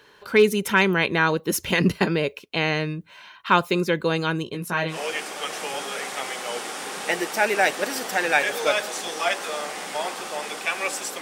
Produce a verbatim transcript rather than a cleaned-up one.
crazy time right now with this pandemic and how things are going on the inside. In order to control the incoming node. And the tiny light, what is a tiny light? Tiny light is a light uh, mounted on the camera system.